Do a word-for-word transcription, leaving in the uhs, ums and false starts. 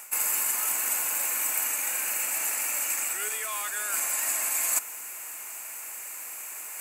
Through the auger.